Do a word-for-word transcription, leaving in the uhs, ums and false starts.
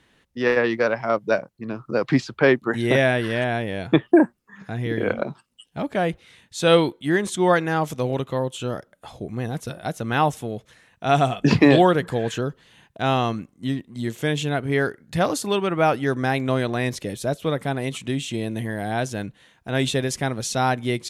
yeah, you got to have that, you know, that piece of paper. Yeah, yeah, yeah. I hear yeah. you. Okay, so you're in school right now for the horticulture. Oh man, that's a that's a mouthful. Uh, yeah. Horticulture. Um, you you're finishing up here. Tell us a little bit about your Magnolia Landscapes. That's what I kind of introduced you in here as, and I know you said it's kind of a side gig.